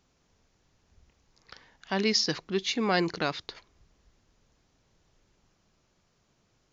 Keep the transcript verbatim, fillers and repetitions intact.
алиса включи майнкрафт